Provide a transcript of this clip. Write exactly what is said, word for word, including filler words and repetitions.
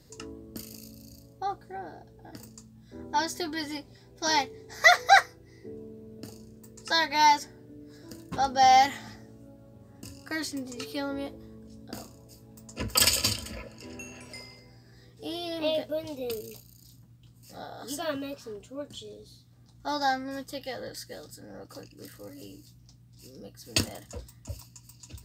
Oh crap. I was too busy playing. Sorry guys. My bad. Carson, did you kill him yet? Oh. And hey Brendan. Uh, you gotta make some torches. Hold on, I'm gonna take out that skeleton real quick before he makes me mad.